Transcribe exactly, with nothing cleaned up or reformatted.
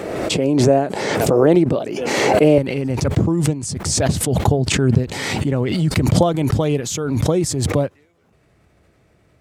change that for anybody. And and it's a proven successful culture that, you know, you can plug and play it at certain places, but